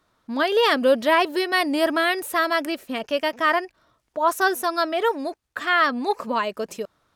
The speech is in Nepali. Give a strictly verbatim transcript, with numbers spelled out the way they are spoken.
मैले हाम्रो ड्राइभवेमा निर्माण सामग्री फ्याँकेका कारण पसलसँग मेरो मुखामुख भएको थियो।